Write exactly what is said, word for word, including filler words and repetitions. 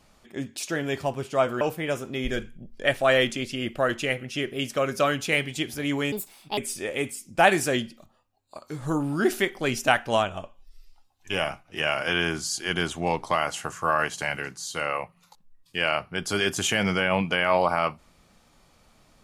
extremely accomplished driver himself. He doesn't need a F I A G T E Pro Championship. He's got his own championships that he wins. It's it's that is a horrifically stacked lineup. Yeah, yeah, it is. It is world class for Ferrari standards. So, yeah, it's a it's a shame that they don't. They all have